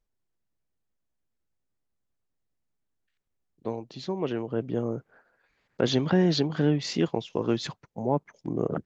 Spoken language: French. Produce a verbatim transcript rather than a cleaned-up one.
Dans dix ans, moi, j'aimerais bien, bah, j'aimerais, j'aimerais réussir en soi, réussir pour moi, pour me,